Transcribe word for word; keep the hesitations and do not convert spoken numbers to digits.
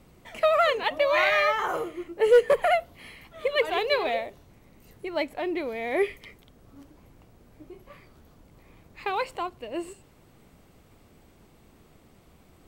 Come on, underwear! Wow. He likes what underwear. He likes underwear. How do I stop this?